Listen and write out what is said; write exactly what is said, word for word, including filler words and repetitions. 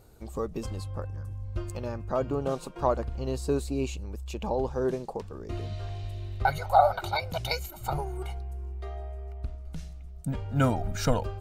for a business partner, and I am proud to announce a product in association with Chital Herd Incorporated. Are you going to clean the teeth for food? N- no, shut up.